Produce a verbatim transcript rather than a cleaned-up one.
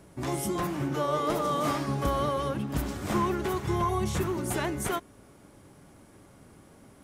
Uzun dağlar, kurdu kuşu sen